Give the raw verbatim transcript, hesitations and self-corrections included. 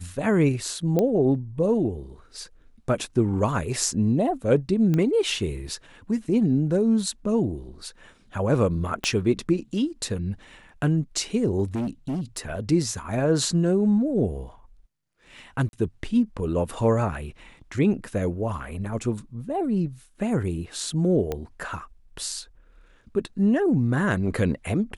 very small bowls, but the rice never diminishes within those bowls, however much of it be eaten, until the eater desires no more. And the people of Horai drink their wine out of very, very small cups. But no man can empty